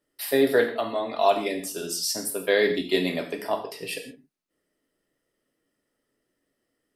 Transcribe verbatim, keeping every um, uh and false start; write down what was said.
favorite among audiences since the very beginning of the competition.